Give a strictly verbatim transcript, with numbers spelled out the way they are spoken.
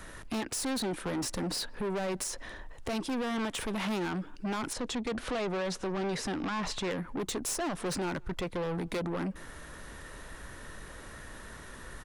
Aunt Susan, for instance, who writes, "Thank you very much for the ham. Not such a good flavor as the one you sent last year, which itself was not a particularly good one."